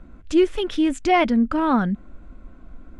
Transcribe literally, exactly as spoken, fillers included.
Do you think he is dead and gone?